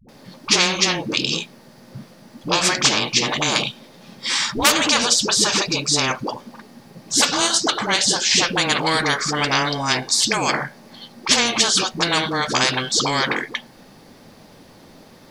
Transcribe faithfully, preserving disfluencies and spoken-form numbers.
tangent B over tangent A. Let me give a specific example. Suppose the price of shipping an order from an online store changes with the number of items ordered.